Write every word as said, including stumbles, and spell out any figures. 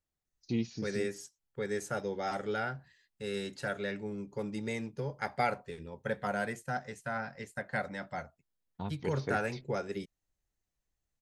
Sí, sí, sí. Puedes, puedes adobarla, eh, echarle algún condimento aparte, ¿no? Preparar esta, esta, esta carne aparte Ah, y cortada en perfecto. cuadritos.